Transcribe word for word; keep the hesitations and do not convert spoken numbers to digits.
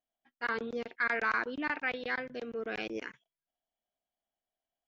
pertànyer a la Vila Reial de Morella.